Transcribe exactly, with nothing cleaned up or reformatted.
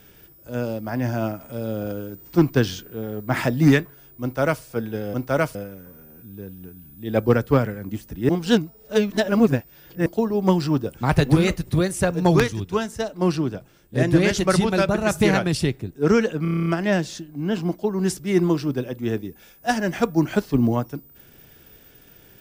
معناها تنتج محليا من طرف من طرف لي لابوراتوار اندستريال مجن نموذج نقولوا موجوده معناتها الدويات التوانسه موجوده الدويات التوانسه موجوده لان مش مربوطه برا فيها مشاكل معناها نجم نقولوا نسبيا موجوده الادويه هذه. احنا نحبوا نحثوا المواطن